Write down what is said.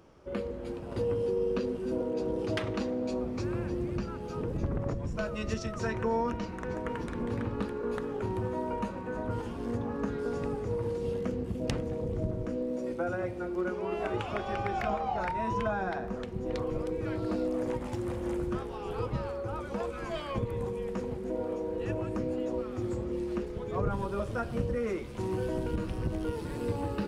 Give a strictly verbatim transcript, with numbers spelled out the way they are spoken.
Ostatnie dziesięć sekund. Belek na górę murka i skocie dziesiątka, nieźle. Dobra młody, ostatni trik.